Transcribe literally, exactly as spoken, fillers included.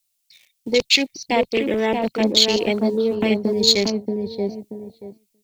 The troops scattered around the country and the nearby villages.